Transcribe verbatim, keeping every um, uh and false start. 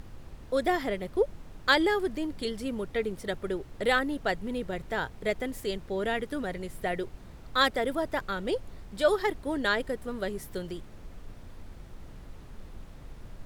ఉదాహరణకు, అల్లావుద్దీన్ ఖిల్జీ ముట్టడించినప్పుడు రాణి పద్మిని భర్త రతన్ సేన్ పోరాడుతూ మరణిస్తాడు, ఆ తరువాత ఆమె జౌహర్కు నాయకత్వం వహిస్తుంది.